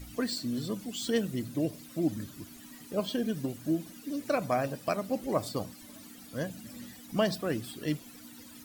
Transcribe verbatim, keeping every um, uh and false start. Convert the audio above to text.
precisa do servidor público. É o servidor público que trabalha para a população, né? Mas para isso é